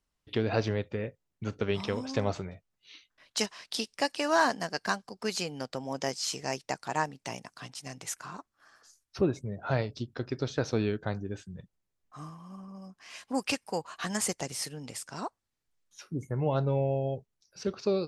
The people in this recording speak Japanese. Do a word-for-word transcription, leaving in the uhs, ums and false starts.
強で始めて、ずっと勉強してまああ。すね。じゃあ、きっかけは、なんか韓国人の友達がいたからみたいな感じなんですか？そうですね。はい。きっかけとしてはそういう感じですね。ああ。もう結構話せたりするんですか？そうですね。もうあの、それこそ